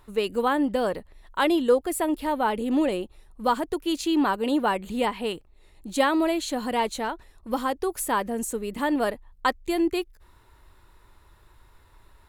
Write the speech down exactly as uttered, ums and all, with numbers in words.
वेगवान दर आणि लोकसंख्या वाढीमुळे वाहतुकीची मागणी वाढली आहे, ज्यामुळे शहराच्या वाहतूक साधनसुविधांवर आत्यंतिक